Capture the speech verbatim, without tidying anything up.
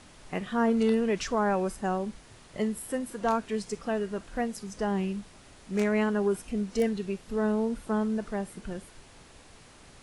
At high noon a trial was held, and since the doctors declared that the prince was dying, Mariana was condemned to be thrown from the precipice.